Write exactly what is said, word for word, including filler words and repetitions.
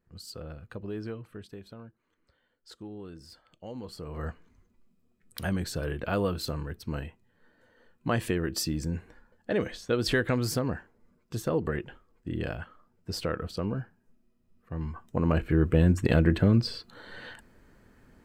It was uh, a couple days ago, first day of summer. School is almost over. I'm excited. I love summer. It's my my favorite season. Anyways, that was Here Comes the Summer to celebrate the uh, the start of summer from one of my favorite bands, The Undertones.